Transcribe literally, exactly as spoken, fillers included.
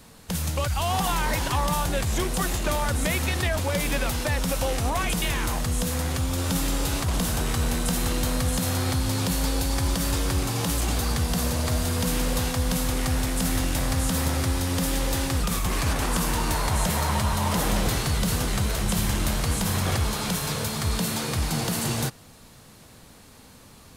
But all eyes are on the superstar making their way to the festival right now.